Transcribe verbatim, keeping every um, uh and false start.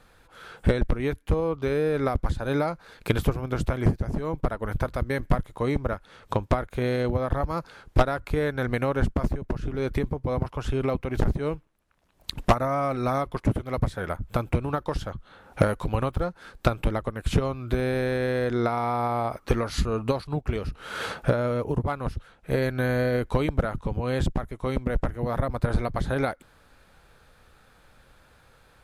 El proyecto de la pasarela, que en estos momentos está en licitación, para conectar también Parque Coimbra con Parque Guadarrama, para que en el menor espacio posible de tiempo podamos conseguir la autorización para la construcción de la pasarela, tanto en una cosa eh, como en otra, tanto en la conexión de, la, de los dos núcleos eh, urbanos en eh, Coimbra, como es Parque Coimbra y Parque Guadarrama, a través de la pasarela,